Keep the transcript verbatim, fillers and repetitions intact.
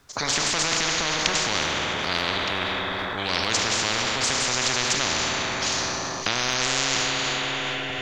Consigo fazer aquele caldo por fora. Ah, o arroz por fora eu não consigo fazer direito não.